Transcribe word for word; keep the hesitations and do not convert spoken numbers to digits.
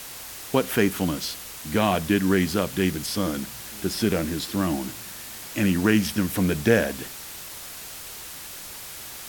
What faithfulness! God did raise up David's son to sit on his throne, and he raised him from the dead.